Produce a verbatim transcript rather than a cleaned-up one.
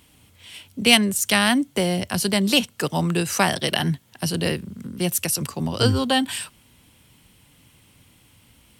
Den ska inte, alltså den läcker om du skär i den. Alltså det är vätska som kommer ur mm. den.